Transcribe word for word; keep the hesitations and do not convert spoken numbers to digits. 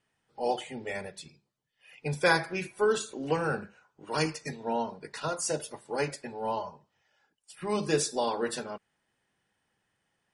all humanity. In fact, we first learn right and wrong, the concepts of right and wrong, through this law written on